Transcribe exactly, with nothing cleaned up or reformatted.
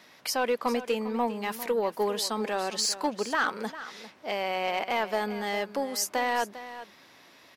Så har det kommit in många frågor som rör skolan, eh, även bostad,